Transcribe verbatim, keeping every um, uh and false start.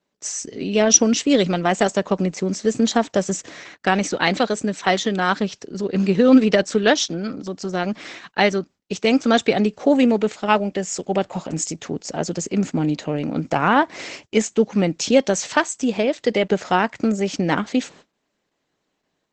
ist ja schon schwierig. Man weiß ja aus der Kognitionswissenschaft, dass es gar nicht so einfach ist, eine falsche Nachricht so im Gehirn wieder zu löschen, sozusagen. Also ich denke zum Beispiel an die Covimo-Befragung des Robert-Koch-Instituts, also das Impfmonitoring. Und da ist dokumentiert, dass fast die Hälfte der Befragten sich nach wie